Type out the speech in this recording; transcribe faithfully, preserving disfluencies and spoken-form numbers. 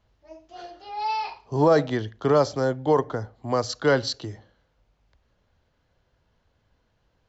лагерь красная горка москальский